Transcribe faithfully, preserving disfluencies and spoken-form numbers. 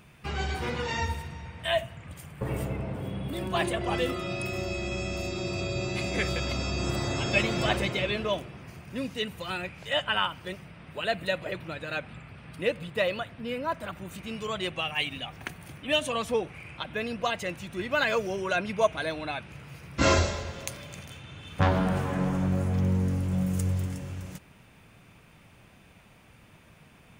Eh, nimpate pabem. Apeni nimpate jeben dong. Nyunten fa eh ala pen wala bila baye kuna jarabi. Ne bita e ma ne ngatra profitin doro de baga illa. Ibe soro so apeni nimpate ntito ibana yo wo la mi bo palen wona.